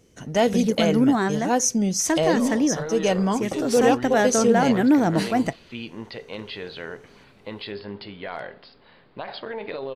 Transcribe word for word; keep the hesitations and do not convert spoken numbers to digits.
David Helm y Rasmus Helm sont également footballeurs professionnels. No nos damos cuenta.